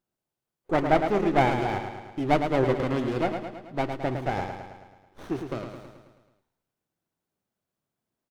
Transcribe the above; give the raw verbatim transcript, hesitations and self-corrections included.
Quan vaig arribar allà i vaig veure que no hi era, vaig pensar, sustos.